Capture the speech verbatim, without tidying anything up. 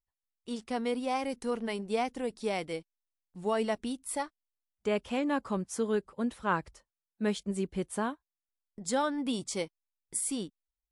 Il cameriere torna indietro e chiede: Vuoi la pizza? Der Kellner kommt zurück und fragt: Möchten Sie Pizza? John dice: Sì.